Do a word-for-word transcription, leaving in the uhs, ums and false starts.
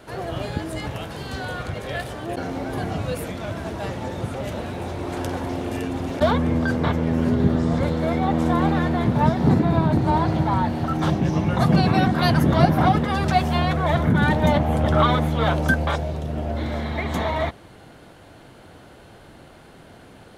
Okay, wir haben gerade das Golfauto übergeben und fahren jetzt raus hier.